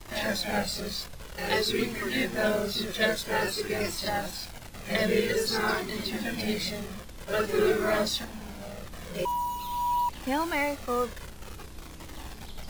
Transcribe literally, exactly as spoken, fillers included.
trespasses, as we forgive those who trespass against us. And lead us not into temptation, but deliver us from evil. Hail Mary, full of